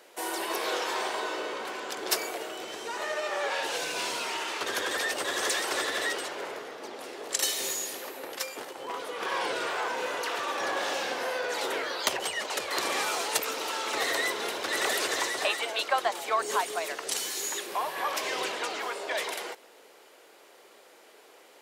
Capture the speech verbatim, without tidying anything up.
That's your TIE fighter. I'll cover you until you escape.